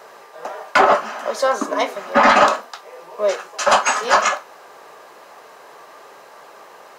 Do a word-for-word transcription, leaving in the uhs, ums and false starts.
Oh, he still has his knife in here. Wait, see?